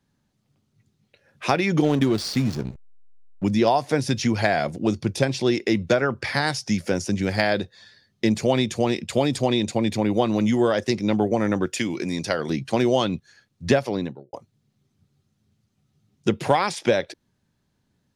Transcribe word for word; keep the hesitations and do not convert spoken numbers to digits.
How do you go into a season with the offense that you have, with potentially a better pass defense than you had in twenty twenty, twenty twenty and twenty twenty-one, when you were, I think, number one or number two in the entire league? twenty-one, definitely number one. The prospect